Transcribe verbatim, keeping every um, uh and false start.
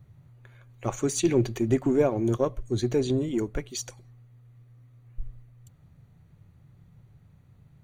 Leurs fossiles ont été découverts en Europe, aux États-Unis et au Pakistan.